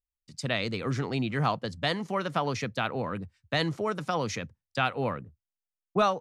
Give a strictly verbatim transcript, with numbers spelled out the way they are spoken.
today. They urgently need your help. That's ben for the fellowship dot org, ben for the fellowship dot org. Well,